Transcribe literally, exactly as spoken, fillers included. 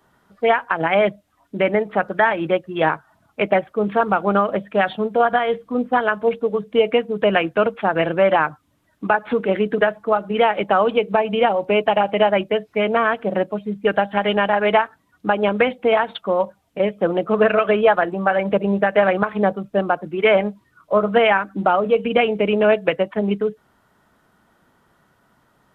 Zea, ala ez, denentzat da irekia. Eta hezkuntzan, ba, bueno, ezke asuntoa da hezkuntzan lanpostu guztiek ez dutela aitortza berbera. Batzuk egiturazkoak dira, eta hoiek bai dira, opeetara atera daitezkeenak, erreposizio tasaren arabera, baina beste asko, ez, euneko berrogeia baldin bada interinitatea, ba, imaginatu zen bat diren, ordea, ba, hoiek dira interinoek betetzen dituz